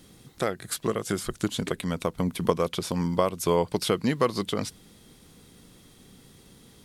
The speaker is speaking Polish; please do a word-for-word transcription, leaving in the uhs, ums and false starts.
Tak, eksploracja jest faktycznie takim etapem, gdzie badacze są bardzo potrzebni, bardzo często